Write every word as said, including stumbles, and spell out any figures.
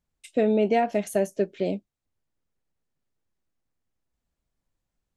Tu peux m'aider à faire ça, s'il te plaît?